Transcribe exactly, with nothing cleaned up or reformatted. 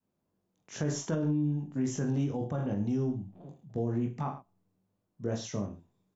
Triston recently opened a new Boribap restaurant